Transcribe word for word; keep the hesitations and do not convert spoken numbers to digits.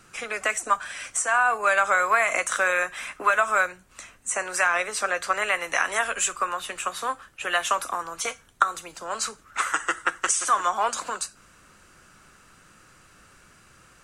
Écris le texte, moi. Ça, ou alors, euh, ouais, être... Euh, ou alors, euh, ça nous est arrivé sur la tournée l'année dernière, je commence une chanson, je la chante en entier, un demi-ton en dessous. Sans m'en rendre compte.